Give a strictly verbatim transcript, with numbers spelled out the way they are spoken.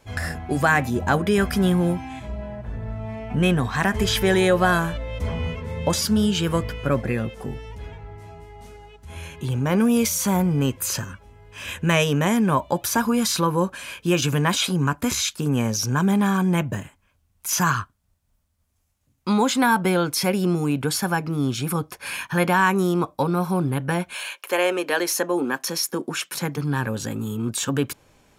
uvádí audioknihu Nino Haratišviliová Osmý život pro Brylku. Jmenuji se Nica. Mé jméno obsahuje slovo, jež v naší mateřštině znamená nebe. Ca. Možná byl celý můj dosavadní život hledáním onoho nebe, které mi dali sebou na cestu už před narozením, co by